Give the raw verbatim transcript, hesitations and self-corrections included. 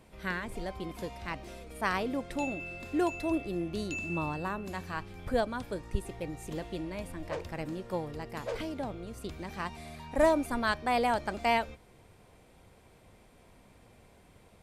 หาศิลปินฝึกหัดสายลูกทุ่งลูกทุ่งอินดี้หมอลำนะคะเพื่อมาฝึกที่สิเป็นศิลปินในสังกัดแกรมมี่โกลด์และก็ไทยดอมมิวสิกนะคะเริ่มสมัครได้แล้วตั้งแต่